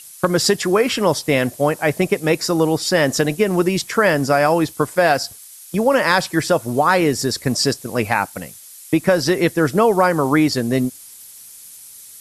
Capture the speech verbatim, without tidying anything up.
from a situational standpoint, I think it makes a little sense. And again, with these trends, I always profess, you want to ask yourself, why is this consistently happening? Because if there's no rhyme or reason, then